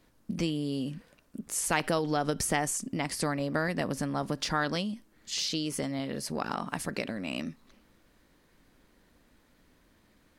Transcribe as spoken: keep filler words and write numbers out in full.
the psycho love obsessed next door neighbor that was in love with Charlie. She's in it as well. I forget her name.